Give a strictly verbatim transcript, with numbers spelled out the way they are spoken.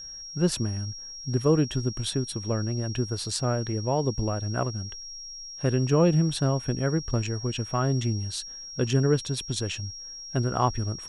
This man, devoted to the pursuits of learning and to the society of all the polite and elegant, had enjoyed himself in every pleasure which a fine genius, a generous disposition, and an opulent